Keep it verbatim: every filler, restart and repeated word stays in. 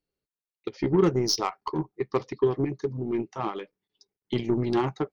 La figura di Isacco è particolarmente monumentale, illuminata